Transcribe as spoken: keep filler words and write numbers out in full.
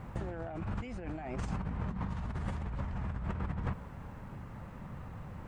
They're, um, these are nice.